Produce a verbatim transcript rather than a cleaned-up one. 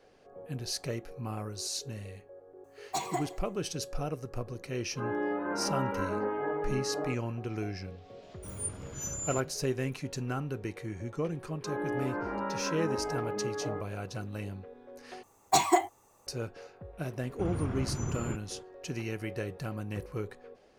and escape Mara's snare. It was published as part of the publication Santi, Peace Beyond Delusion. I'd like to say thank you to Nanda Bhikkhu, who got in contact with me to share this Dhamma teaching by Ajahn Liam. To uh, thank all the recent donors to the Everyday Dhamma Network